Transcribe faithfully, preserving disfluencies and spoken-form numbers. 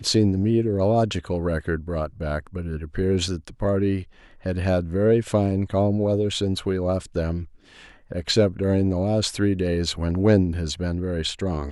seen the meteorological record brought back, but it appears that the party had had very fine, calm weather since we left them, except during the last three days when wind has been very strong.